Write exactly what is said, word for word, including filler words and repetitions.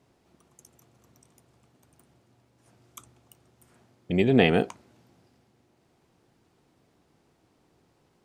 We need to name it.